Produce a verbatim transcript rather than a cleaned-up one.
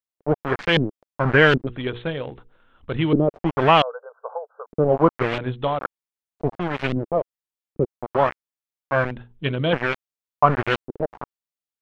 with the assailant, and there was the assailed. But he would not speak aloud against the hopes of Colonel Woodville and his daughter, who he was in his house, and in a measure under their protection.